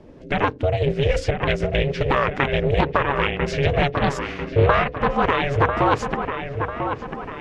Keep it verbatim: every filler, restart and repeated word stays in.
Temperatura e vício é mais evidente da academia para lá, nas diretas mais voraz da posta.